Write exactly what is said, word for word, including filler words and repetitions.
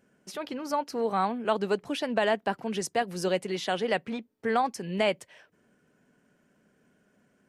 qui nous entoure. Hein. Lors de votre prochaine balade, par contre, j'espère que vous aurez téléchargé l'appli PlanteNet.